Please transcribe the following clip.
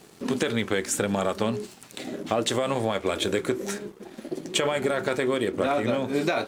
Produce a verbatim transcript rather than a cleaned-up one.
puternic pe extremaraton. Altceva nu vă mai place decât cea mai grea categorie, practic, da, da, nu? Da,